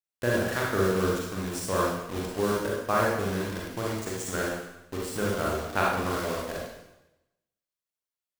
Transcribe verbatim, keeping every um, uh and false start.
Then a hacker emerged from the storm with word that five women and twenty-six men with snow guns tapped on our head.